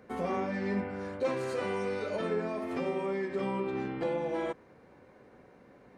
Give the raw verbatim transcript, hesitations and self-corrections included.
fein, doch soll euer Freud und Bord